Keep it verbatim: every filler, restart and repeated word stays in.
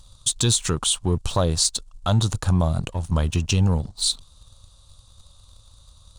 districts were placed under the command of major generals.